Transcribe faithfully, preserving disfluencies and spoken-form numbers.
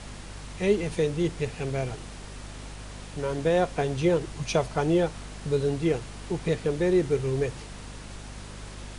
Ey efendî pêxemberan, menbeya qenciyan û çavkaniya bilindiyan û pêxemberê bi rûmet.